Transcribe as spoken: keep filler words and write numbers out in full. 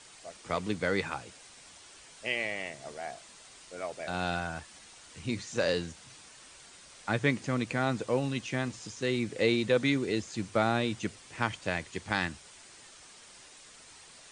Probably very high. Eh, all right. But all bad. Uh, he says, I think Tony Khan's only chance to save A E W is to buy J- hashtag Japan.